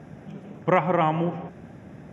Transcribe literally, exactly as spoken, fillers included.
программу